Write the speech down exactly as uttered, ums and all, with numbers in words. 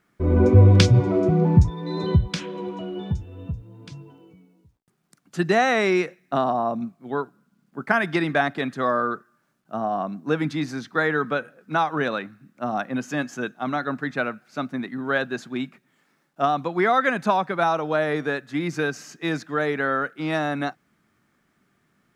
Today, um, we're we're kind of getting back into our um, Living Jesus Greater, but not really, uh, in a sense that I'm not going to preach out of something that you read this week. Um, but we are going to talk about a way that Jesus is greater in